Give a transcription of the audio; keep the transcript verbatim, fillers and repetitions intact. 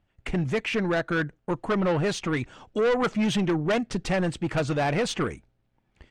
conviction record, or criminal history, or refusing to rent to tenants because of that history.